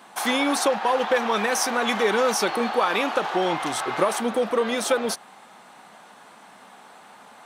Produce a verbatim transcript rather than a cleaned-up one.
Fim, o São Paulo permanece na liderança com quarenta pontos. O próximo compromisso é no